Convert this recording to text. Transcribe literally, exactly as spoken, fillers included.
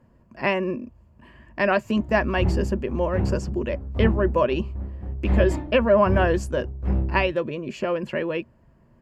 And and I think that makes us a bit more accessible to everybody, because everyone knows that, A, there'll be a new show in three weeks,